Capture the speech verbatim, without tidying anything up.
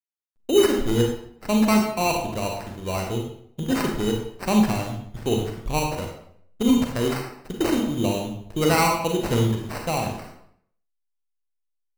Initiatives sometimes are the job supervisors, initiatives sometimes before his departure, being placed sufficiently long to allow for the change of disguise.